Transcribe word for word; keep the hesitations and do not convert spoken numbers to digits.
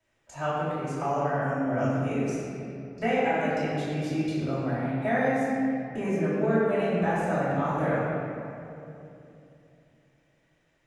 to help increase all of our own worldviews. Today, I would like to introduce you to Omar Harris. He is an award-winning best-selling author of